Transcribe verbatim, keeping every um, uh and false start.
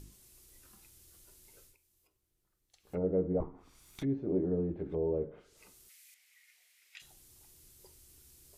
And I gotta be decently early to go, like,